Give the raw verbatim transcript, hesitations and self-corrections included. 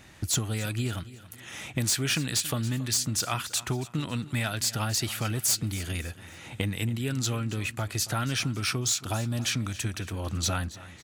zu reagieren. Inzwischen ist von mindestens acht Toten und mehr als dreißig Verletzten die Rede. In Indien sollen durch pakistanischen Beschuss drei Menschen getötet worden sein.